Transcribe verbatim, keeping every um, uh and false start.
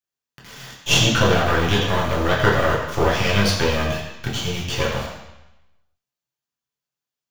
She collaborated on the record art for Hanna's band Bikini Kill.